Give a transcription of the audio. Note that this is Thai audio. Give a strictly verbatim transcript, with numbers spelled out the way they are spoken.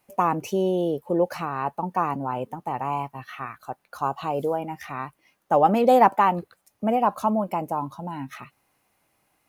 ตามที่คุณลูกค้าต้องการไว้ตั้งแต่แรกอะค่ะขอขออภัยด้วยนะคะแต่ว่าไม่ได้รับการไม่ได้รับข้อมูลการจองเข้ามาค่ะ